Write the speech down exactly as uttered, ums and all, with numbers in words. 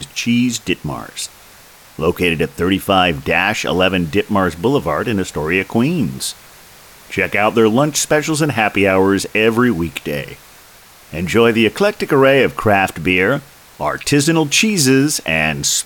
Cheese Ditmars, located at thirty-five eleven Ditmars Boulevard in Astoria, Queens. Check out their lunch specials and happy hours every weekday. Enjoy the eclectic array of craft beer, artisanal cheeses, and